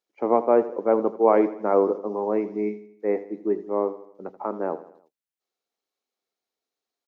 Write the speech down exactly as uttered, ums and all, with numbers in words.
Trafodaeth o fewn y blaid nawr yng ngoleuni beth ddigwyddodd yn y panel.